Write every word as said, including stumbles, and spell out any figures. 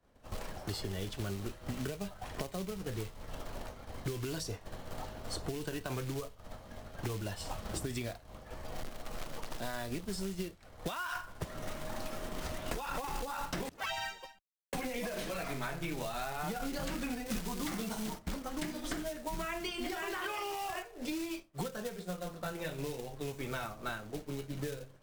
Di sini aja cuman berapa? Total berapa tadi? dua belas ya? sepuluh tadi tambah dua, dua belas. Setuju nggak? Nah gitu, setuju. Wah! Wah, wah, wah! Gue punya ide. Gue lagi mandi, wah. Ya enggak, lu dengerin ide gue dulu. Bentar dulu, bentar dulu, bentar dulu. Gue mandi, ya bentar dulu. Gue tadi habis nonton pertandingan lu waktu lu final. Nah, gue punya ide.